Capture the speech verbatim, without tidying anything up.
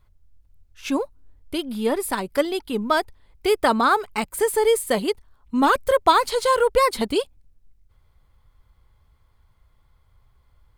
શું તે ગિયર સાયકલની કિંમત તે તમામ એક્સેસરીઝ સહિત માત્ર પાંચ હજાર રૂપિયા જ હતી?